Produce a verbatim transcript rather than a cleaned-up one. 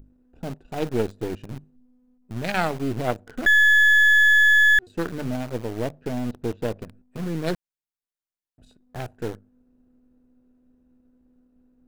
pumped hydro station. Now we have current a certain amount of electrons per second. And we measure after